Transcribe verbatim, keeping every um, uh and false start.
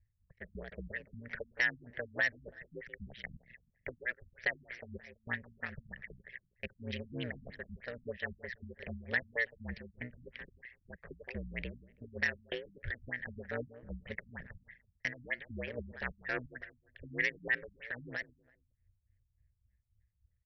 The word went to down the web of this commission. The group said from one consequences, including emails with social justice groups and letters wanted individuals were quickly ready without eighty percent of the vote of six months, and it went away with October community members from London.